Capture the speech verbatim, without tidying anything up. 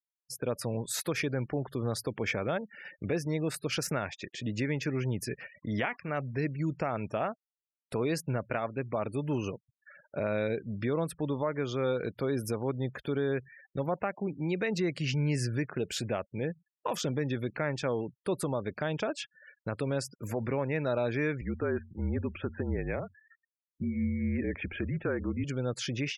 stracą sto siedem punktów na sto posiadań, bez niego sto szesnaście, czyli dziewięć różnicy. Jak na debiutanta to jest naprawdę bardzo dużo. Biorąc pod uwagę, że to jest zawodnik, który no w ataku nie będzie jakiś niezwykle przydatny, owszem, będzie wykańczał to, co ma wykańczać, natomiast w obronie na razie w Utah jest nie do przecenienia i jak się przelicza jego liczby na trzydzieści